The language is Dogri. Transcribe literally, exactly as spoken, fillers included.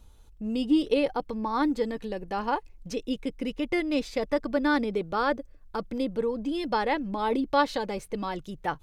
मिगी एह् अपमानजनक लगदा हा जे इक क्रिकटर ने शतक बनाने दे बाद अपने बरोधियें बारै माड़ी भाशा दा इस्तेमाल कीता।